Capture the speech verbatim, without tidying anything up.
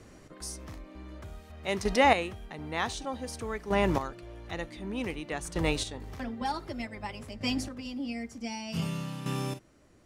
and today a National Historic Landmark and a community destination. I want to welcome everybody and say thanks for being here today.